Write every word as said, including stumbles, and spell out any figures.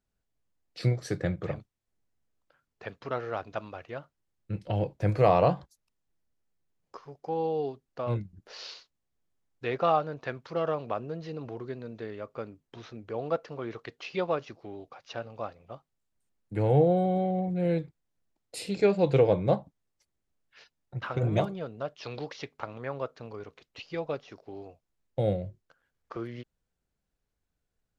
중국식 덴푸라. 덴, 덴푸라를 안단 말이야? 음, 어, 덴푸라 알아? 그거 나 음. 내가 아는 덴푸라랑 맞는지는 모르겠는데 약간 무슨 면 같은 걸 이렇게 튀겨가지고 같이 하는 거 아닌가? 면을 튀겨서 들어갔나? 그랬나? 당면이었나? 중국식 당면 같은 거 이렇게 튀겨가지고 어. 그 위,